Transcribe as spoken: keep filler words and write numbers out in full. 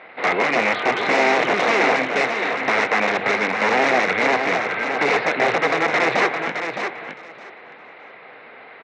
Bueno, no sé si es posiblemente para cuando se presentó la emergencia. Y esa, y esa persona apareció.